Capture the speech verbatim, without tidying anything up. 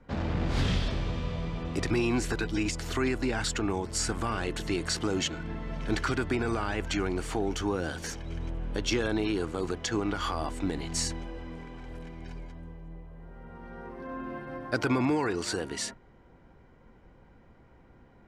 It means that at least three of the astronauts survived the explosion and could have been alive during the fall to Earth, a journey of over two and a half minutes. At the memorial service,